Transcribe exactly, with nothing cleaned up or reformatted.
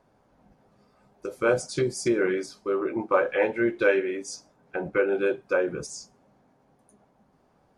The first two series were written by Andrew Davies and Bernadette Davis.